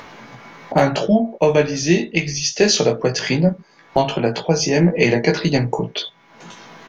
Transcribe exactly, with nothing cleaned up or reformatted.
Un trou ovalisé existait sur la poitrine, entre la troisième et la quatrième côte.